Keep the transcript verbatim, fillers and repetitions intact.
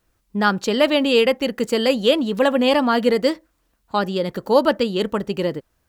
நாம் செல்ல வேண்டிய இடத்திற்குச் செல்ல ஏன் இவ்வளவு நேரம் ஆகிறது? அது எனக்கு கோபத்தை ஏற்படுத்துகிறது.